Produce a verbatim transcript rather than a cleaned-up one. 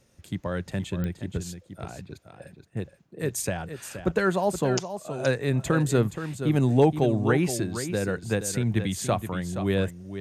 keep our attention, keep our to, attention keep us, to keep us. Uh, just, uh, just it, it's sad. It's sad. But there's also, but there's also uh, in terms uh, in of terms of even local, even local races, races that are that, that seem are, to be that suffering, to be suffering with. with